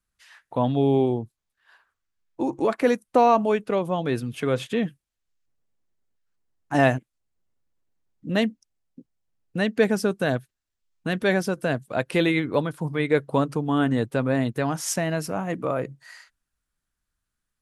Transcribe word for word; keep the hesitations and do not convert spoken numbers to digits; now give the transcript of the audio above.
Como o, o- aquele Thor, Amor e Trovão mesmo. Tu chegou a assistir? É, nem, nem perca seu tempo. Nem perca seu tempo. Aquele Homem-Formiga Quantumania também. Tem umas cenas. Ai, boy.